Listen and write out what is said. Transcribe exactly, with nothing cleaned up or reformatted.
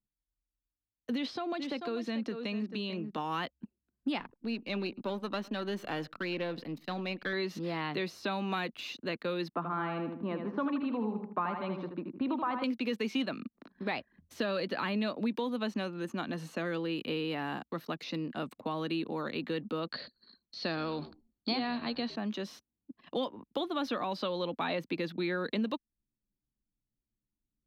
there's so much there's that so goes much into that goes things into being things. bought. Yeah. We and we both of us know this as creatives and filmmakers. Yeah. There's so much that goes behind, you know, there's so many people who buy things just because people buy things because they see them. Right. So it, I know we both of us know that it's not necessarily a uh, reflection of quality or a good book. So yeah. yeah, I guess I'm just well, both of us are also a little biased because we're in the book